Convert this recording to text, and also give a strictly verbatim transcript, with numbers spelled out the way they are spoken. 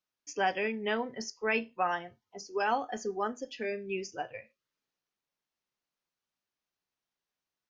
newsletter known as Grapevine, as well as a once-a-term newsletter.